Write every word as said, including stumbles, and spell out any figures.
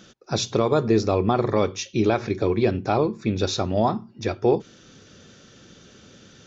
Es troba des del Mar Roig i l'Àfrica Oriental fins a Samoa, Japó.